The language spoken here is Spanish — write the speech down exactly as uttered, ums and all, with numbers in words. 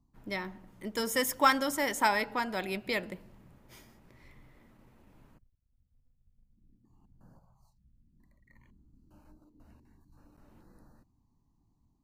Ya. Entonces, ¿cuándo se sabe cuando alguien pierde?